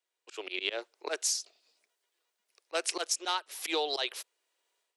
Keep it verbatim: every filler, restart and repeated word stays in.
social media. Let's let's let's not feel like